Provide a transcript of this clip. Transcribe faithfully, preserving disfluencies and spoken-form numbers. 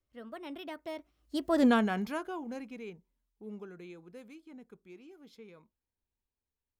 ரொம்ப நன்றி டாக்டர். இப்போது நான் நன்றாக உணர்கிறேன். உங்களுடைய உதவி எனக்கு பெரிய விஷயம்.